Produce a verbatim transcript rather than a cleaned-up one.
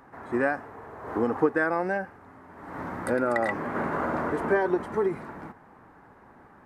See that? We're gonna put that on there. And uh, this pad looks pretty